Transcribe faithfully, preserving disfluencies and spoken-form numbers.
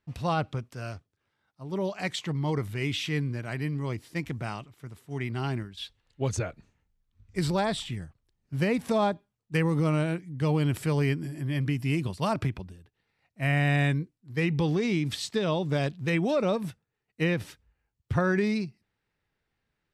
plot, but uh, a little extra motivation that I didn't really think about for the 49ers. What's that? Is last year. They thought they were going to go in Philly and, and, and beat the Eagles. A lot of people did. And they believe still that they would have if Purdy